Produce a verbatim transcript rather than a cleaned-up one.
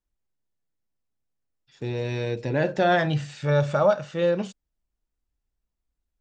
في ثلاثة يعني في في, أو... في نص